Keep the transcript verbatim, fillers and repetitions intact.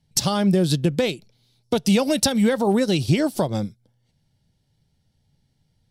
time there's a debate. But the only time you ever really hear from him